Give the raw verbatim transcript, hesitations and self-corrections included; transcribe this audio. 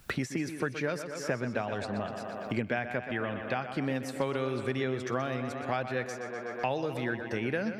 P Cs for just seven dollars a month. You can back up your own documents, photos, videos, drawings, projects, all of your data